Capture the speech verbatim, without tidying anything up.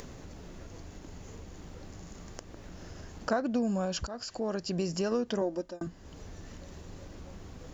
как думаешь как скоро тебе сделают робота